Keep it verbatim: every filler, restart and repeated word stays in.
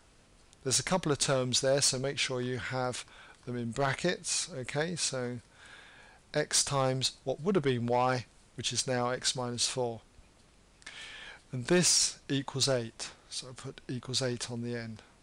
There's a couple of terms there, so make sure you have them in brackets. Okay, so x times what would have been y, which is now x minus four. And this equals eight, so I put equals eight on the end.